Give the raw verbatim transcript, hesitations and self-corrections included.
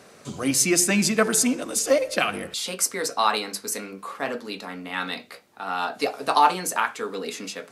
raciest things you'd ever seen on the stage out here. Shakespeare's audience was incredibly dynamic. Uh, the, the audience-actor relationship